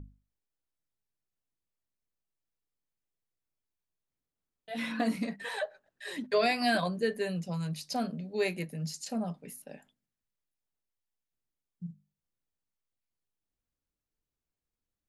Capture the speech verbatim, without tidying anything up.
아니, 여행은 언제든 저는 추천, 누구에게든 추천하고 있어요.